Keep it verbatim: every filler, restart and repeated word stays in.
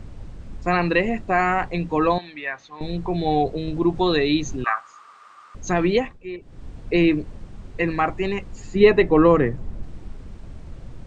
San Andrés está en Colombia, son como un grupo de islas. ¿Sabías que eh, el mar tiene siete colores?